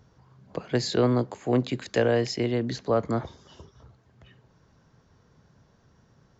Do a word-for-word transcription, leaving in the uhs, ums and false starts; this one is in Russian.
поросенок фунтик вторая серия бесплатно